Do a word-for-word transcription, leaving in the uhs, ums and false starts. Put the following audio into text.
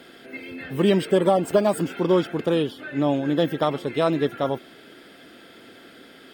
Deveríamos ter ganho, se ganhássemos por dois, por três, não, ninguém ficava chateado, ninguém ficava...